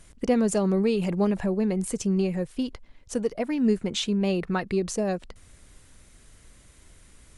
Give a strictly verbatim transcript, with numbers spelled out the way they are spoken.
The Demoiselle Marie had one of her women sitting near her feet, so that every movement she made might be observed.